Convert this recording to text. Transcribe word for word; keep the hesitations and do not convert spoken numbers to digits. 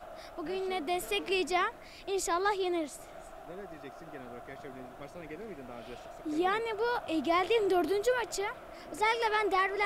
Bugün yine destekleyeceğim. İnşallah yeniriz. Neler diyeceksin genel olarak? Gerçekten maçlarına gelir miydin daha önce? Yani bu e, geldiğim dördüncü maçı. Özellikle ben derbiler